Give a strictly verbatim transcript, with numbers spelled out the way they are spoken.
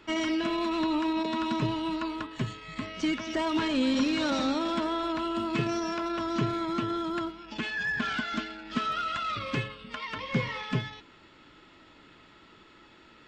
చిత్తమయ్యో